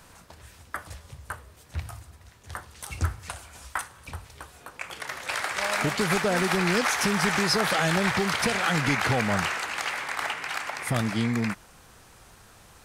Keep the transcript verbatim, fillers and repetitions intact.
Gute Verteidigung jetzt, sind sie bis auf einen Punkt herangekommen. Van Ginkel.